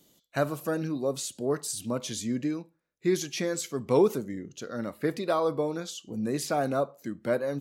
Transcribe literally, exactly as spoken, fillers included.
Have a friend who loves sports as much as you do? Here's a chance for both of you to earn a fifty dollars bonus when they sign up through BetMGM.